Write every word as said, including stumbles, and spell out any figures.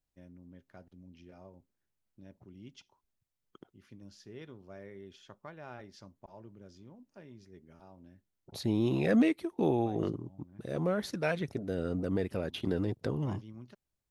é, no mercado mundial, né, político e financeiro, vai chacoalhar. E São Paulo, o Brasil, é um país legal, né? Sim, é meio que Um país o. bom, né? É a maior cidade aqui da, da América Latina, né? Vai Então, vir muita.